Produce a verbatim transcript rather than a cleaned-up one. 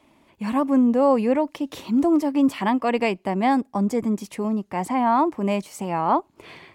여러분도 이렇게 감동적인 자랑거리가 있다면 언제든지 좋으니까 사연 보내주세요.